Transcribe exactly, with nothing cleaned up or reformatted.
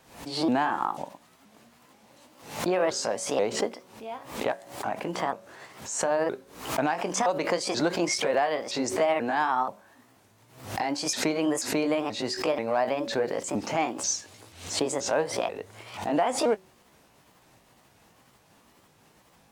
Now, you're associated. Yeah. Yeah, I can tell. So, and I can tell because she's looking straight at it. She's there now, and she's feeling this feeling, and she's getting right into it. It's intense. She's associated. And as you